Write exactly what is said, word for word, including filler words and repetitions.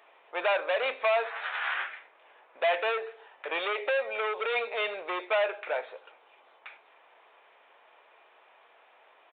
with our very first, that is relative lowering in vapor pressure.